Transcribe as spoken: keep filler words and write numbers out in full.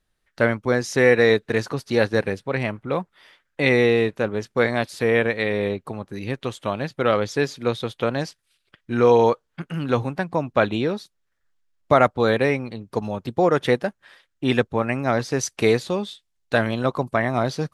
También pueden ser eh, tres costillas de res, por ejemplo. Eh, tal vez pueden hacer, eh, como te dije, tostones, pero a veces los tostones lo, lo juntan con palillos para poder en, en como tipo brocheta y le ponen a veces quesos, también lo acompañan a veces